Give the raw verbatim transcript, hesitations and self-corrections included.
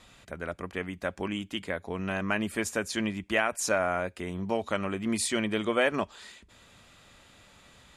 della propria vita politica, con manifestazioni di piazza che invocano le dimissioni del governo.